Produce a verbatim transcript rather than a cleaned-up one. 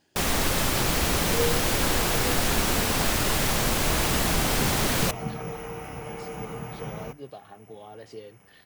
日本、韩国啊那些